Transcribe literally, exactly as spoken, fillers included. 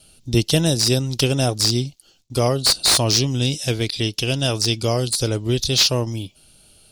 Des Canadian Grenadier Guards sont jumelés avec les Grenadier Guards de la British Army.